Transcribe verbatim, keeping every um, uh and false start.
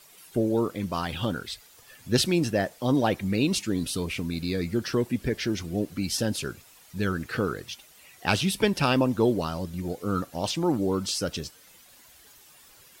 for and by hunters. This means that unlike mainstream social media, your trophy pictures won't be censored. They're encouraged. As you spend time on Go Wild, you will earn awesome rewards such as